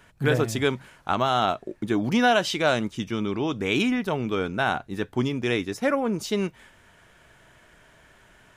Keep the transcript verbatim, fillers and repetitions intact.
그래서 네. 지금 아마 이제 우리나라 시간 기준으로 내일 정도였나 이제 본인들의 이제 새로운 신